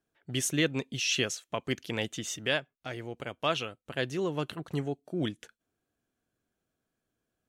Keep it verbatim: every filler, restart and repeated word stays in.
бесследно исчез в попытке найти себя, а его пропажа породила вокруг него культ.